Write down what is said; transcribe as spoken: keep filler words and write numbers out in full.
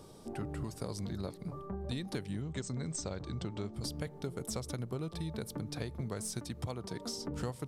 to two thousand eleven. The interview gives an insight into the perspective at sustainability that's been taken by city politics, profit